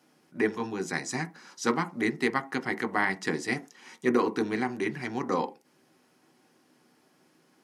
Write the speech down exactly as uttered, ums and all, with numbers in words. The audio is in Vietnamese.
Đêm có mưa rải rác, gió Bắc đến Tây Bắc cấp hai, cấp ba, trời rét, nhiệt độ từ mười lăm đến hai mươi mốt độ.